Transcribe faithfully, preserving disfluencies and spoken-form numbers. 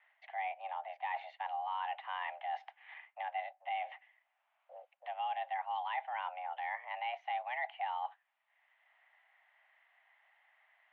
It's great. You know, these guys who spend a lot of time just, you know, they, they've devoted their whole life around Mjolnir, and they say winter kill.